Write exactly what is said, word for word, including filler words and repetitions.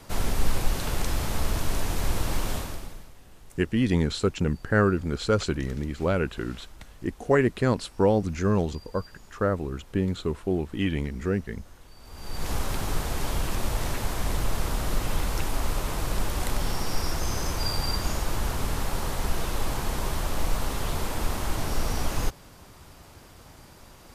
If eating is such an imperative necessity in these latitudes, it quite accounts for all the journals of Arctic travelers being so full of eating and drinking.